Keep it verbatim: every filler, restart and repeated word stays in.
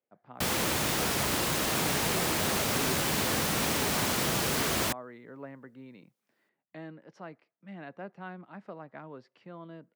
Ferrari or Lamborghini. And it's like, man, at that time, I felt like I was killing it.